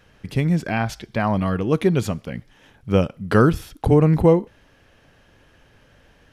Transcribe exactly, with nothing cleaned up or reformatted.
The king has asked Dalinar to look into something. The girth, quote unquote.